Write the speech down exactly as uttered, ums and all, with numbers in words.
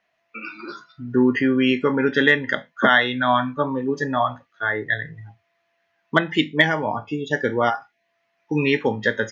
ดูทีวีก็ไม่รู้จะเล่นกับใครนอนก็ไม่รู้จะนอนกับใครอะไรนะครับมันผิดไหมครับหมอที่ถ้าเกิดว่าพรุ่งนี้ผมจะตัด